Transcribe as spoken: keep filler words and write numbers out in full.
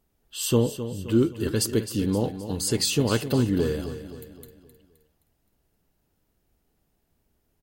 sont de et respectivement en section rectangulaire.